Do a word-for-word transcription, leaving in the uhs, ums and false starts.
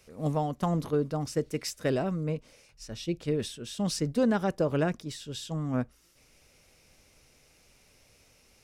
on va entendre dans cet extrait-là, mais sachez que ce sont ces deux narrateurs-là qui se sont... Euh,